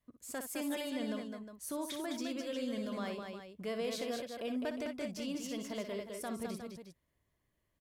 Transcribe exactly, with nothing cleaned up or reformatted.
സസ്യങ്ങളിൽ നിന്നും സൂക്ഷ്മജീവികളിൽ നിന്നുമായി ഗവേഷകർ എൺപത്തെട്ട് ജീൻ ശൃംഖലകൾ സംഭരിച്ചു.